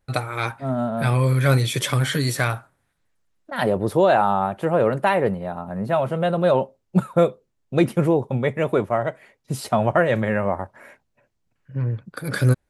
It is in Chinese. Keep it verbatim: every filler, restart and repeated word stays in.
打，嗯嗯嗯。然后让你去尝试一下。那也不错呀，至少有人带着你呀。你像我身边都没有，没听说过，没人会玩儿，想玩儿也没人玩儿。嗯，可可能。